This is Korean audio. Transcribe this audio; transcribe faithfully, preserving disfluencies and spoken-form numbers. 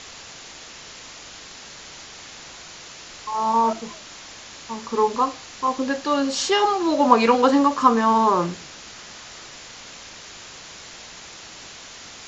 아, 그- 아, 그런가? 아, 근데 또 시험 보고 막 이런 거 생각하면